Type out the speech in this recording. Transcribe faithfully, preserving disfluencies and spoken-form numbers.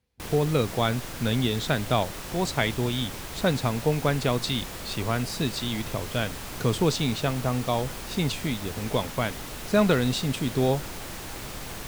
颇乐观，能言善道，多才多艺，擅长公关交际，喜欢刺激与挑战，可塑性相当高，兴趣也很广泛。这样的人兴趣多，